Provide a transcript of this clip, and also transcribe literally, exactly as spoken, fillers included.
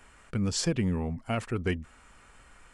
in the sitting room after they